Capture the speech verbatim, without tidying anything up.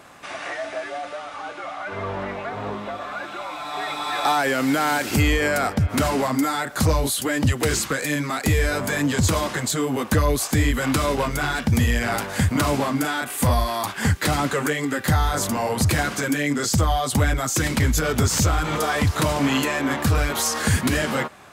I am not here, no I'm not close. When you whisper in my ear, then you're talking to a ghost. Even though I'm not near, no I'm not far. Conquering the cosmos, captaining the stars. When I sink into the sunlight, call me an eclipse. Never